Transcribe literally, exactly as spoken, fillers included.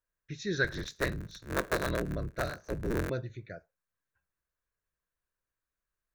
Vicis existents no poden augmentar el volum edificat.